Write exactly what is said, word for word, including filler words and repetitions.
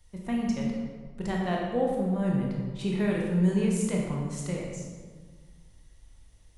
They fainted, but at that awful moment she heard a familiar step on the stairs.